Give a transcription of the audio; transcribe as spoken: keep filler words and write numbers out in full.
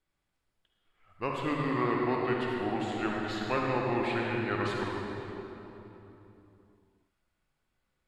Нам следует работать в русле максимального повышения нейроспособности.